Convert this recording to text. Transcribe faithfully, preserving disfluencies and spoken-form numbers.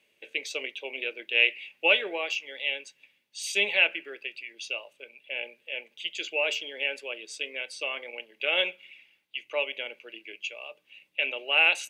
I think somebody told me the other day, while you're washing your hands, sing happy birthday to yourself, and, and, and keep just washing your hands while you sing that song, and when you're done, you've probably done a pretty good job. And the last